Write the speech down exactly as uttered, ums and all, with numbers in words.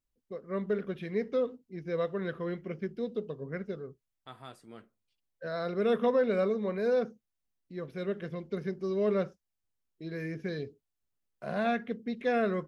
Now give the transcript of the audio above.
rompe el cochinito y se va con el joven prostituto para cogérselo. Ajá, Simón. Al ver al joven le da las monedas y observa que son trescientas bolas y le dice, ah, qué pícaro,